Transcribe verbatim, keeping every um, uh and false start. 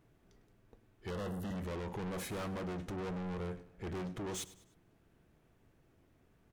e ravvivalo con la fiamma del tuo amore e del tuo spirito.